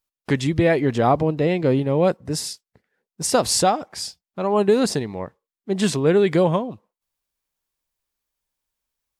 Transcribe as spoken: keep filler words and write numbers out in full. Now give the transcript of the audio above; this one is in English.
Could you be at your job one day and go, you know what, this this stuff sucks. I don't want to do this anymore. I mean, just literally go home.